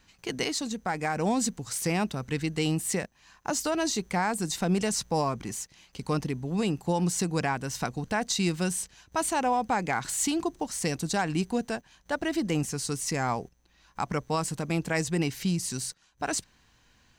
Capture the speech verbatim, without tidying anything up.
que deixam de pagar onze por cento à Previdência, as donas de casa de famílias pobres, que contribuem como seguradas facultativas, passarão a pagar cinco por cento de alíquota da Previdência Social. A proposta também traz benefícios para as